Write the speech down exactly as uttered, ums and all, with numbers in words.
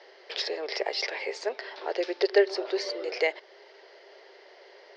үйлчилгээ ажиллагаа хийсэн. Одоо бид нар зөвлөсөн нэлээ